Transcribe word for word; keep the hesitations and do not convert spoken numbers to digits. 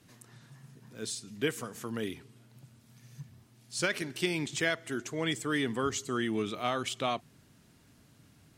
That's different for me. Second Kings chapter twenty-three and verse three was our stop.